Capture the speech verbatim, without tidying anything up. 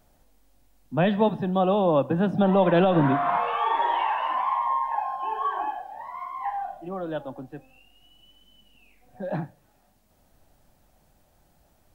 మహేష్ బాబు సినిమాలో బిజినెస్ మ్యాన్లో ఒక డైలాగ్ ఉంది, ఇది కూడా వదిలేద్దాం కొంచెం.